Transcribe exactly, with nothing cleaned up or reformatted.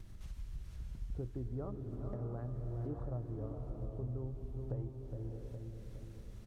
Rhybuddiodd Elen uwchraddio hwnnw beic.